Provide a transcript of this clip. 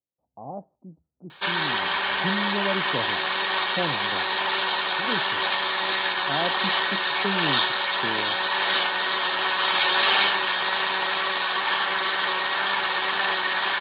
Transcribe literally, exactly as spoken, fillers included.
アーティックスイミング、金メダリストはそうなんだ。すごいですよ。アーティスティックスイミングって、